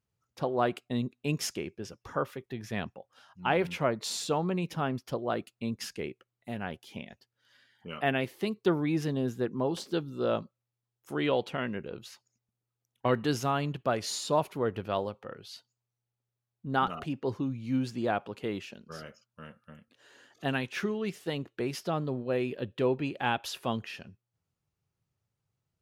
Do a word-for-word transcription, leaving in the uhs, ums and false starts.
to like Inkscape is a perfect example. Mm-hmm. I have tried so many times to like Inkscape and I can't. Yeah. And I think the reason is that most of the free alternatives are designed by software developers, not no. people who use the applications. Right, right, right. And I truly think based on the way Adobe apps function,